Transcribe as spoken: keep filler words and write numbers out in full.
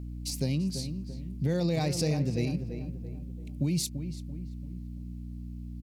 things. Verily I say unto thee, we